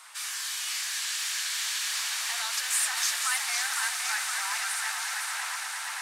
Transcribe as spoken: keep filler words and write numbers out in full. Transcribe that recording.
And I'll just section my hair after I dry.